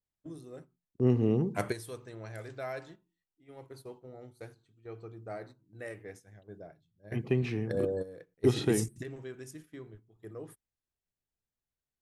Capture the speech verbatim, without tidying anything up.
uso, né? A Uhum. pessoa tem uma realidade e uma pessoa com um certo tipo de autoridade nega essa realidade, né? Entendi. É, Eu esse, sei. esse termo veio desse filme, porque no